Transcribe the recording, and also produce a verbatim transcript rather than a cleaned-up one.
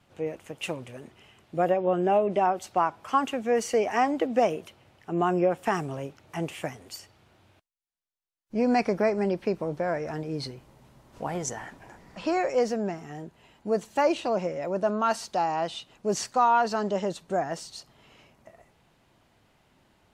appropriate for children, but it will no doubt spark controversy and debate among your family and friends. You make a great many people very uneasy. Why is that? Here is a man with facial hair, with a mustache, with scars under his breasts,